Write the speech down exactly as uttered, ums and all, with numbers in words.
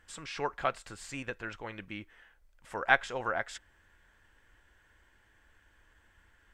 some shortcuts to see that there's going to be for x over x